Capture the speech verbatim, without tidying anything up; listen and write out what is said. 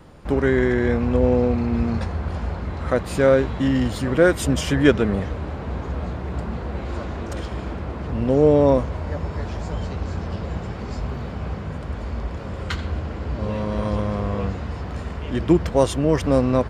которые, ну, хотя и являются шведами, но э, идут, возможно, на